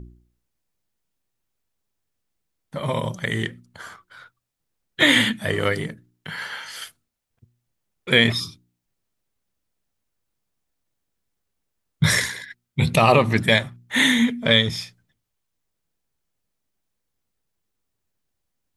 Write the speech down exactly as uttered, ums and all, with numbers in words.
اه هي. ايوه هي. ماشي. التعرف بتاعي. ماشي.